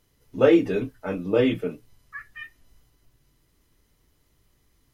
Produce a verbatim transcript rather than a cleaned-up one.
Leyden and Leuven.